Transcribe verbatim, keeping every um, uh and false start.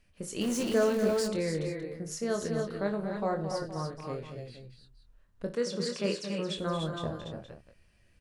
His easygoing exterior concealed an incredible hardness upon occasions, but this was Kate's first knowledge of it.